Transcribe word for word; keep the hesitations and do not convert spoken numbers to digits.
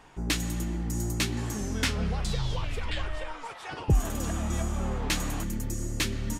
Watch out, watch out, watch out, watch out!